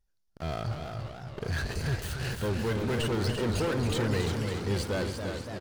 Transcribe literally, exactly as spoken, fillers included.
uh, which was important to me, is that